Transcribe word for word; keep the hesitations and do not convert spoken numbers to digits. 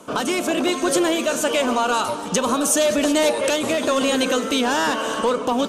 अजी फिर भी कुछ नहीं कर सके हमारा, जब हमसे भिड़ने कई कई टोलियां निकलती हैं और पहुंच